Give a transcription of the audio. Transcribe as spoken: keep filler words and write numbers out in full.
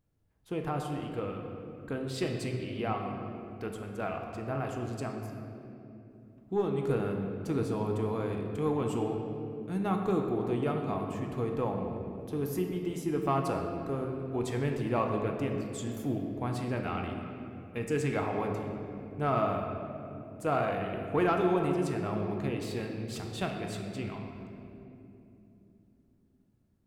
所以它是一个跟现金一样的存在啦。简单来说是这样子。不过你可能这个时候就会就会问说，哎，那各国的央行去推动这个 C B D C 的发展，跟我前面提到的这个电子支付关系在哪里？哎，这是一个好问题。那在回答这个问题之前呢，我们可以先想象一个情境哦。